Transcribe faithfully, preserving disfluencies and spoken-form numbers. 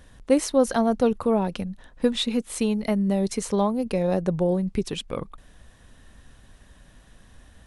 This was Anatol Kuragin, whom she had seen and noticed long ago at the ball in Petersburg.